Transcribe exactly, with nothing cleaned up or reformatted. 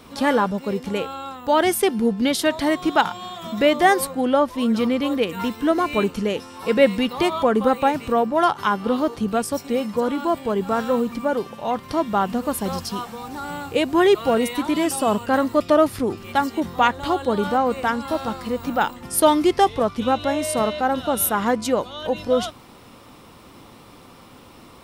शिक्षा लाभ करथिले। परे से भुवनेश्वर ठारे थिबा वेदांत स्कूल ऑफ इंजीनियरिंग रे डिप्लोमा पढ़िथिले। एबे बीटेक पढ़िबा पय प्रबल आग्रह थिबा सत्वे गरीब परिवार रो होइथिबारु अर्थ बाधक साजिछि। एभली परिस्थिति रे सरकारक तरफरु तांकु पाठ पढ़िबा और तांको पाखरे थिबा संगीत प्रतिभा पय सरकारक सहाय्य और